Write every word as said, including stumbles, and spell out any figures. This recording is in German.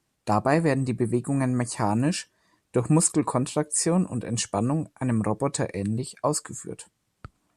Dabei werden die Bewegungen mechanisch, durch Muskelkontraktion und Entspannung einem Roboter ähnlich, ausgeführt.